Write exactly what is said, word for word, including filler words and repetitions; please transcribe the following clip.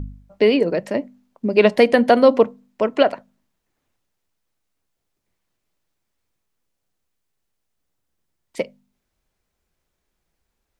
pedido, ¿cachai? Como que lo estáis tentando por, por plata. Sí.